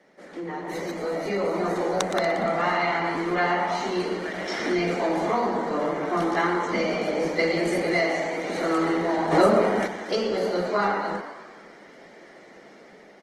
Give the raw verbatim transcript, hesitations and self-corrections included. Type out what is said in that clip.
Innanzitutto situazione comunque provare a misurarci nel confronto con tante esperienze diverse che ci sono nel mondo e questo qua